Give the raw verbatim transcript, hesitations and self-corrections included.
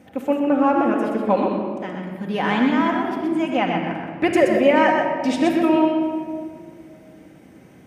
gefunden haben. Herzlich willkommen. Danke für die Einladung. Ich bin sehr gerne da. Bitte, wer die Stiftung